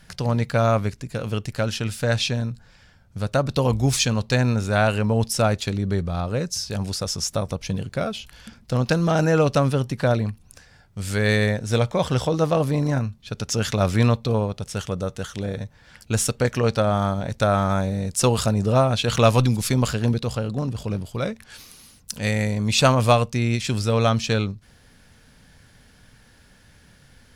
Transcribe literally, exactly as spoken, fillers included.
אלקטרוניקה וורטיקל של פאשן, ואתה בתור הגוף שנותן, זה היה remote site של eBay בארץ, שהיה מבוסס על סטארט-אפ שנרכש, אתה נותן מענה לאותם ורטיקלים. וזה לקוח לכל דבר ועניין, שאתה צריך להבין אותו, אתה צריך לדעת איך לספק לו את הצורך הנדרש, איך לעבוד עם גופים אחרים בתוך הארגון וכו' וכו'. משם עברתי, שוב, זה עולם של